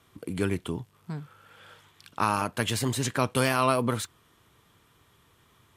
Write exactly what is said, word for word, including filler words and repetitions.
igelitu. Hmm. A takže jsem si říkal, to je ale obrovský